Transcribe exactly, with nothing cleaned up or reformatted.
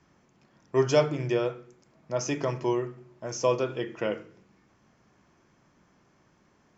Rojak India Nasi Campur and Salted Egg Crab